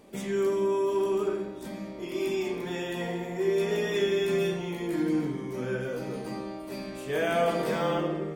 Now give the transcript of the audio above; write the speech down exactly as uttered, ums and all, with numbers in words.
Emmanuel shall come.